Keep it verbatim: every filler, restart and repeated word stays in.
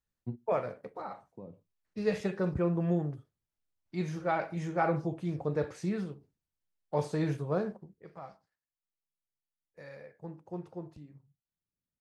Ora, epá, Claro. se quiseres ser campeão do mundo, ir jogar, e jogar um pouquinho quando é preciso, ou saíres do banco, epá, eh, conto, conto contigo.